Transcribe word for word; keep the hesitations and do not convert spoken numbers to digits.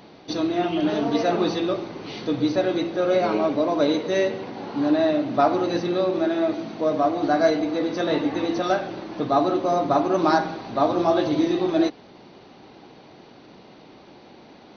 মানে বিচার হয়েছিল, তো বিচারের ভিতরে আমার বড় ভাইতে মানে বাবুর গেছিল, মানে বাবু জায়গা এদিক দিয়ে বেচালা এদিক দিয়ে বেচালা, তো বাবুর বাবুর মার বাবুর মালে ঠিকই দিব মানে